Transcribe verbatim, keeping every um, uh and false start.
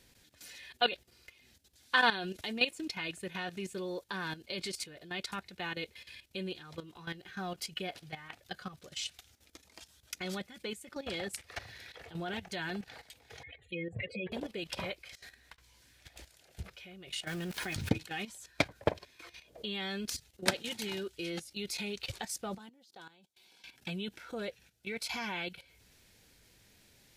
Okay. Um, I made some tags that have these little um, edges to it, and I talked about it in the album on how to get that accomplished. And what that basically is, and what I've done, is I've taken the Big Kick. Okay, make sure I'm in frame for you guys. And what you do is you take a Spellbinders die, and you put your tag